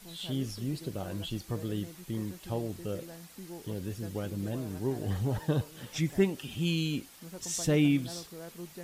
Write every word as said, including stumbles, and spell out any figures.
she's used to that, and she's probably been told that, you know, this is where the men rule. Do you think he saves